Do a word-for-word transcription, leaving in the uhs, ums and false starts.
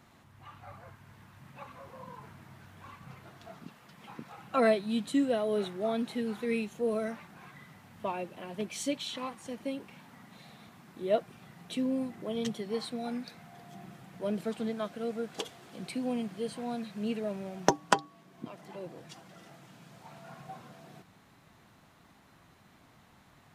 Alright, YouTube, that was one, two, three, four, five, and I think six shots, I think. Yep. Two went into this one. One, the first one didn't knock it over. And two went into this one. Neither of them knocked it over.